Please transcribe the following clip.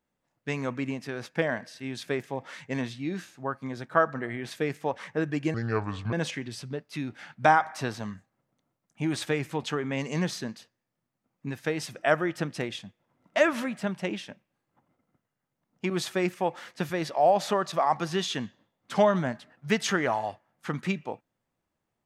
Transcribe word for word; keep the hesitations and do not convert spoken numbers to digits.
being obedient to his parents. He was faithful in his youth, working as a carpenter. He was faithful at the beginning of his ministry to submit to baptism. He was faithful to remain innocent in the face of every temptation. Every temptation. He was faithful to face all sorts of opposition, torment, vitriol from people.